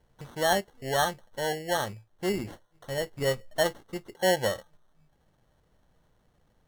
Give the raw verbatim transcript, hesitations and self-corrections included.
Flight one oh one, please collect your exit over.